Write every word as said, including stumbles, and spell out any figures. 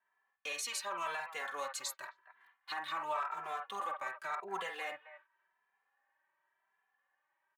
ei siis halua lähteä Ruotsista. Hän haluaa anoa turvapaikkaa uudelleen